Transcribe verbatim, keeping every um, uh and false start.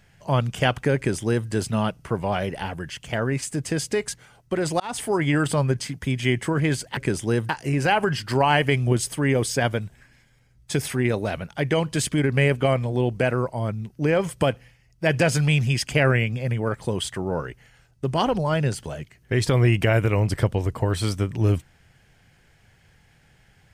on Koepka because Liv does not provide average carry statistics. But his last four years on the P G A Tour, his his Liv, his average driving was three oh seven to three eleven. I don't dispute it may have gone a little better on Liv, but that doesn't mean he's carrying anywhere close to Rory. The bottom line is, Blake, based on the guy that owns a couple of the courses that Liv